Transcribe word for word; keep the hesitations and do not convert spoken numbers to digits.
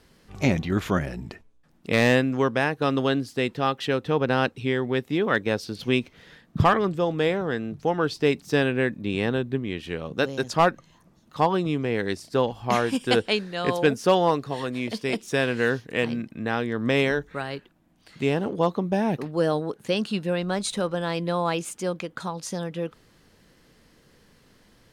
and your friend. And we're back on the Wednesday talk show. Tobanat here with you. Our guest this week, Carlinville Mayor and former state senator Deanna DiMuggio. That, that's hard. Calling you mayor is still hard to. I know. It's been so long calling you state senator, and I, now you're mayor. Right. Deanna, welcome back. Well, thank you very much, Tobin. I know I still get called Senator